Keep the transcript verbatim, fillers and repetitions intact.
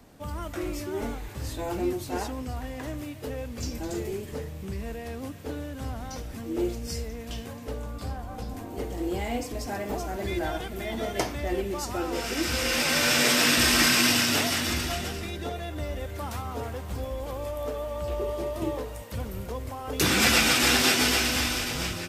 इसमें स्वाद अनुसार हल्दी, मिर्च, ये धनिया है। इसमें सारे मसाले मिला रखे हैं, मैं पहले मिक्स कर देती हूँ।